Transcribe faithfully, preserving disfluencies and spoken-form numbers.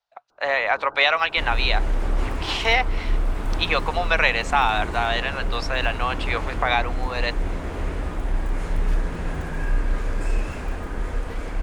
eh, atropellaron a alguien en la vía. ¿Qué? Y yo como me regresaba, ¿verdad? Eran las doce de la noche y yo fui a pagar un Uber.